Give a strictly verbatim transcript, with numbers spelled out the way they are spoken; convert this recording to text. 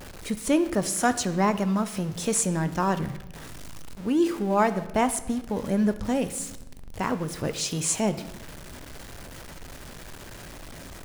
To think of such a ragamuffin kissing our daughter. We who are the best people in the place. That was what she said.